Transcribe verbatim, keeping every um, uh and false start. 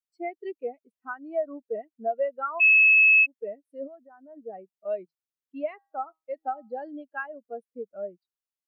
क्षेत्र के स्थानीय रूपे नवेगांव रूपे सेहो जानल जाइत अछि, किएक तऽ एतय जल निकाय उपस्थित अछि।